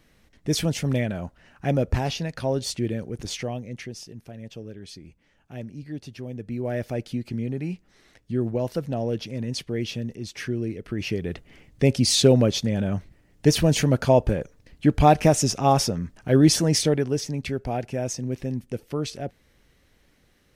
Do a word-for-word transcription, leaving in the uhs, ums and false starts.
This one's from Nano. I'm a passionate college student with a strong interest in financial literacy. I am eager to join the B Y F I Q community. Your wealth of knowledge and inspiration is truly appreciated. Thank you so much, Nano. This one's from a Akalpit. Your podcast is awesome. I recently started listening to your podcast, and within the first episode,